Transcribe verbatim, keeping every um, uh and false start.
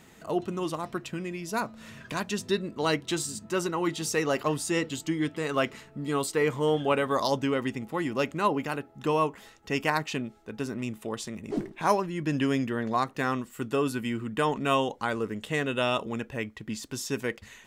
open those opportunities up. God just didn't like just doesn't always just say like, oh, sit, just do your thing, like, you know, stay home, whatever, I'll do everything for you. Like, no, we got to go out, take action. That doesn't mean forcing anything. How have you been doing during lockdown? For those of you who don't know, I live in Canada, Winnipeg to be specific,